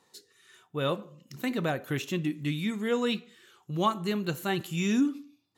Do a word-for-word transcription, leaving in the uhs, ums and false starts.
Well, think about it, Christian. Do, do you really want them to thank you?